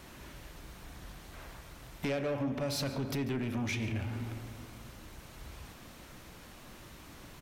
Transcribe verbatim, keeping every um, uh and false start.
Et alors on passe à côté de l'Évangile.